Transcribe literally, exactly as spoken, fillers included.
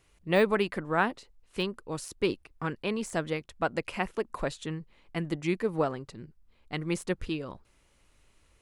Nobody could write, think or speak on any subject but the Catholic question and the Duke of Wellington and Mister Peel.